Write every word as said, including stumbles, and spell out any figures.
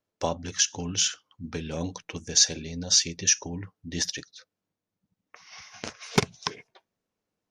public schools belong to the Celina City School District.